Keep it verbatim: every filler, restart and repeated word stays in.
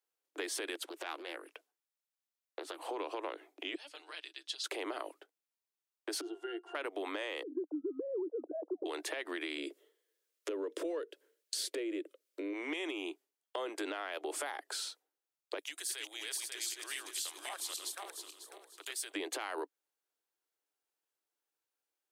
They said it's without merit. I was like, hold on, hold on. You haven't read it. It just came out. This is a very credible man. Integrity. The report stated many undeniable facts. Like you could say we, we disagree with some parts of the report, but they said the entire report.